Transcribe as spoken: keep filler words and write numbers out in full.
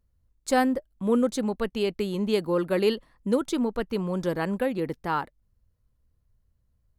சந்த் முன்னூற்றி முப்பத்தி எட்டு இந்திய கோல்களில் நூற்றி முப்பத்தி மூன்று ரன்கள் எடுத்தார்.